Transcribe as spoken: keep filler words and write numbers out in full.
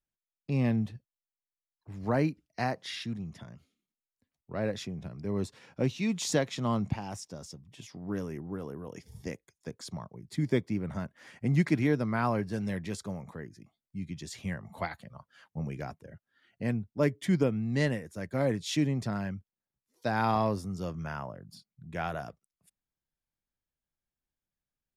And right at shooting time, right at shooting time, there was a huge section on past us of just really, really, really thick, thick smartweed, too thick to even hunt. And you could hear the mallards in there just going crazy. You could just hear them quacking when we got there. And like to the minute, it's like, all right, it's shooting time. Thousands of mallards got up.